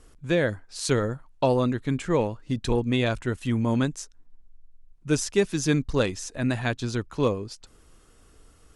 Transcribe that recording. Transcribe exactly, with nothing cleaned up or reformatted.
"There, sir, all under control," he told me after a few moments. "The skiff is in place and the hatches are closed."